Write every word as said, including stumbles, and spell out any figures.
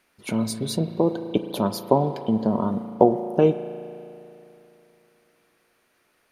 The translucent pot is transformed into an opaque